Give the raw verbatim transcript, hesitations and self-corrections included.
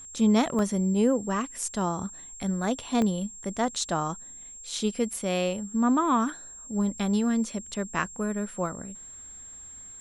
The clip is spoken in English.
Jeanette was a new wax doll, and like Henny, the Dutch doll, she could say "Mama" when anyone tipped her backward or forward.